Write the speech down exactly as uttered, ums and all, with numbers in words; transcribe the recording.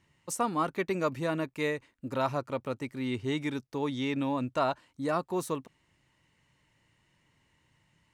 ಹೊಸ ಮಾರ್ಕೆಟಿಂಗ್ ಅಭಿಯಾನಕ್ಕೆ ಗ್ರಾಹಕ್ರ ಪ್ರತಿಕ್ರಿಯೆ ಹೇಗಿರತ್ತೋ ಏನೋ ಅಂತ ಯಾಕೋ ಸ್ವಲ್ಪ.